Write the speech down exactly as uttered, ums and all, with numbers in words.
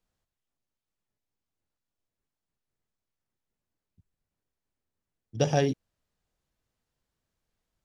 ده حقيقي.